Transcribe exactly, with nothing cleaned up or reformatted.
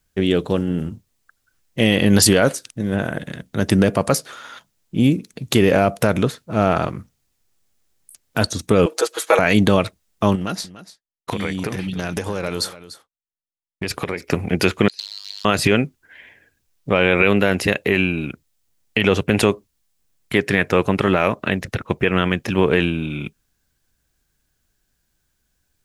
que vio con, en, en la ciudad, en la, en la tienda de papas, y quiere adaptarlos a, a sus productos pues para innovar aún más y Correcto, terminar de joder al uso. es correcto. Entonces, con esta innovación, valga la redundancia, el, el oso pensó que tenía todo controlado a intentar copiar nuevamente el, bo- el,